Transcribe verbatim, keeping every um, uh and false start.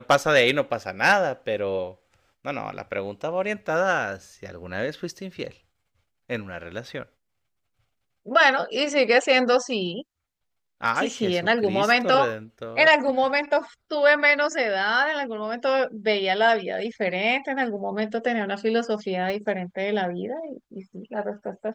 pasa de ahí, no pasa nada, pero... No, no, la pregunta va orientada a si alguna vez fuiste infiel en una relación. Bueno, y sigue siendo sí. Sí, Ay, sí, en algún Jesucristo momento, en Redentor. algún momento tuve menos edad, en algún momento veía la vida diferente, en algún momento tenía una filosofía diferente de la vida, y, y sí, la respuesta es